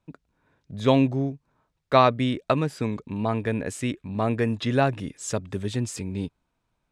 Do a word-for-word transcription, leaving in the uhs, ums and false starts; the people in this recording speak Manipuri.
ꯖꯣꯡꯒꯨ, ꯀꯥꯕꯤ, ꯑꯃꯁꯨꯡ ꯃꯥꯡꯒꯟ ꯑꯁꯤ ꯃꯥꯡꯒꯟ ꯖꯤꯂꯥꯒꯤ ꯁꯕꯗꯤꯚꯤꯖꯟꯁꯤꯡꯅꯤ꯫